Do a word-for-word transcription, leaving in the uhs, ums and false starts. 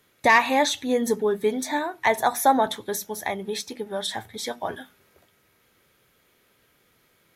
Daher spielen sowohl Winter- als auch Sommertourismus eine wichtige wirtschaftliche Rolle.